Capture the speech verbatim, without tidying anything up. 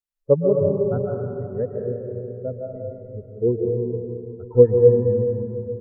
Somewhat according to him.